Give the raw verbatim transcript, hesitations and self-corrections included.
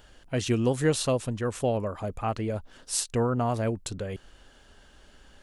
As you love yourself and your father, Hypatia, stir not out today.